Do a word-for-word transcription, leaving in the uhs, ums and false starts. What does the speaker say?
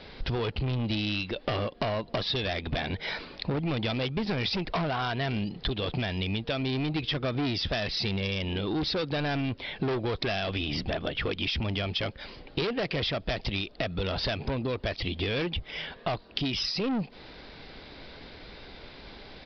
volt mindig a, a, a szövegben. Hogy mondjam, egy bizonyos szint alá nem tudott menni, mint ami mindig csak a víz felszínén úszott, de nem lógott le a vízbe, vagy hogy is mondjam csak. Érdekes a Petri ebből a szempontból, Petri György, aki szint